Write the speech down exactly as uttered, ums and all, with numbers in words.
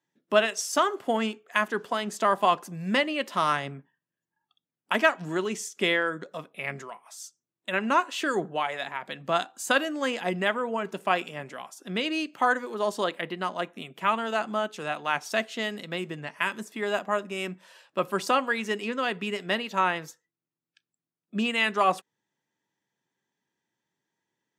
But at some point, after playing Star Fox many a time, I got really scared of Andross. And I'm not sure why that happened, but suddenly I never wanted to fight Andross. And maybe part of it was also like I did not like the encounter that much, or that last section. It may have been the atmosphere of that part of the game. But for some reason, even though I beat it many times, me and Andross